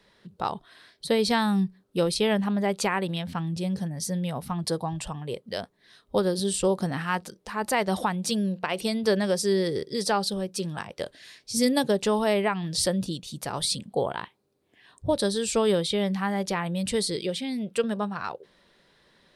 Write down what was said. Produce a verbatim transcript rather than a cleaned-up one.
包，所以像有些人他们在家里面房间可能是没有放遮光窗帘的，或者是说可能他他在的环境白天的那个是日照是会进来的，其实那个就会让身体提早醒过来。或者是说有些人他在家里面确实有些人就没有办法